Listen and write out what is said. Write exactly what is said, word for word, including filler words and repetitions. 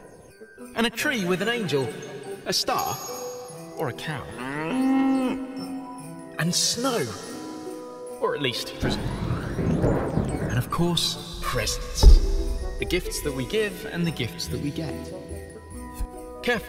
And a tree with an angel, a star, or a cow. And snow, or at least present. And of course, presents. The gifts that we give and the gifts that we get. Careful.